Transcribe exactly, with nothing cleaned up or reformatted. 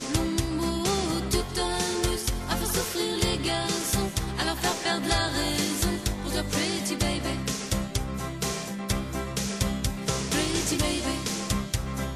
Mon mot te t'amuse à faire souffrir les garçons, à leur faire perdre la raison. Pour toi, pretty baby, pretty baby.